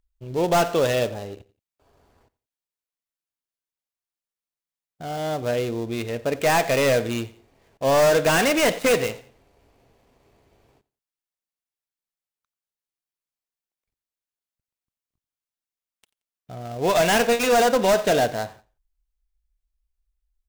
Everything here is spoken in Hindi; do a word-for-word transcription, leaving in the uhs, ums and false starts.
वो बात तो है भाई। हाँ भाई वो भी है, पर क्या करे अभी। और गाने भी अच्छे थे। हाँ, वो अनारकली वाला तो बहुत चला था।